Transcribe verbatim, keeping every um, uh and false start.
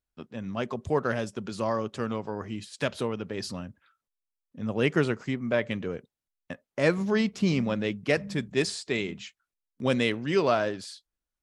and Michael Porter has the bizarro turnover where he steps over the baseline, and the Lakers are creeping back into it. And every team, when they get to this stage, when they realize